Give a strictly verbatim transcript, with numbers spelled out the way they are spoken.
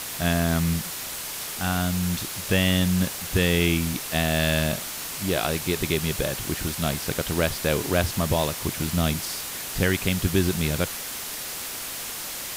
Um, and then they, uh, yeah, I get, they gave me a bed, which was nice. I got to rest out, rest my bollock, which was nice. Terry came to visit me. I got